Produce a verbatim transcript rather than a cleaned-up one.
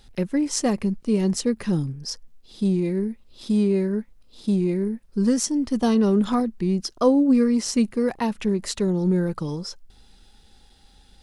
Every second the answer comes. Hear, hear, hear. Listen to thine own heartbeats, O weary seeker after external miracles.